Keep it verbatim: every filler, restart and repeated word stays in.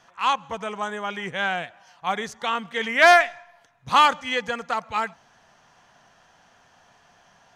आप बदलवाने वाली है और इस काम के लिए भारतीय जनता पार्टी